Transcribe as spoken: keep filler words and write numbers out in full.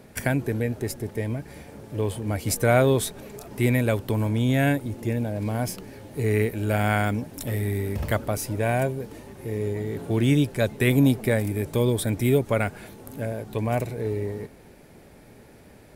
tajantemente este tema. Los magistrados tienen la autonomía y tienen además eh, la eh, capacidad eh, jurídica, técnica y de todo sentido para eh, tomar eh,